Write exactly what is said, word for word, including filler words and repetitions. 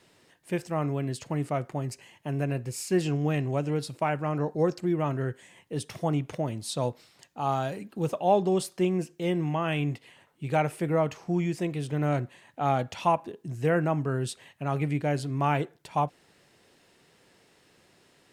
Fifth round win is twenty-five points, and then a decision win, whether it's a five rounder or three rounder, is twenty points. So uh, with all those things in mind, you got to figure out who you think is going to uh, top their numbers, and I'll give you guys my top